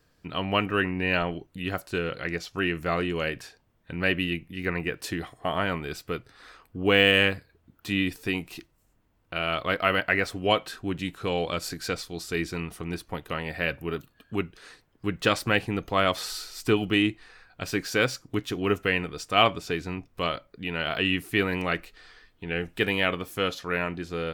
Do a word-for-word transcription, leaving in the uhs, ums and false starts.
I'm wondering now, you have to, I guess, reevaluate, and maybe you're going to get too high on this, but where do you think, uh, like, I, I guess, what would you call a successful season from this point going ahead? Would it, would, would just making the playoffs still be a success, which it would have been at the start of the season? But, you know, are you feeling like, you know, getting out of the first round is a